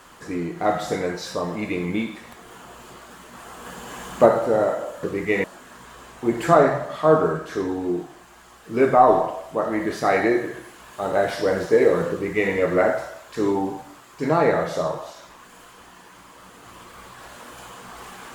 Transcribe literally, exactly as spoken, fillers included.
the abstinence from eating meat. But uh, at the beginning, we try harder to live out what we decided on Ash Wednesday or at the beginning of Lent, to deny ourselves.